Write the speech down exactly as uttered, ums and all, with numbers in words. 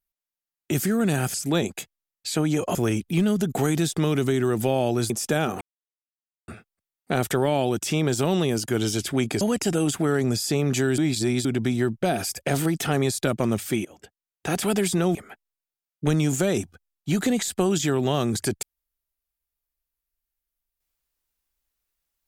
If you're an athlete, so you athlete, you know the greatest motivator of all is it's down. After all, a team is only as good as its weakest. Owe it to those wearing the same jerseys to be your best every time you step on the field. That's why there's no game. When you vape, you can expose your lungs to